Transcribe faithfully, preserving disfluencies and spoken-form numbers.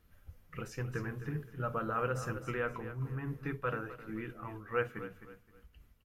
Recientemente, la palabra se emplea comúnmente para describir a un referee.